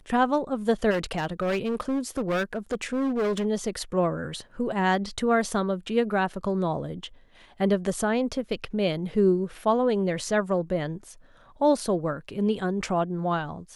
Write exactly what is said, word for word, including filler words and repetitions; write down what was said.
Travel of the third category includes the work of the true wilderness explorers who add to our sum of geographical knowledge, and of the scientific men who, following their several bents, also work in the untrodden wilds.